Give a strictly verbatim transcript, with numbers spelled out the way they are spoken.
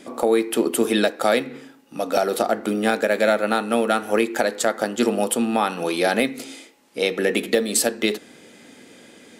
Kawaitu tu hilakkain magaalota addunyaa garagaraa naannoodhaan horii kadhachaa kan jiru mootummaan wayyaanee ee bila digdamii saddeet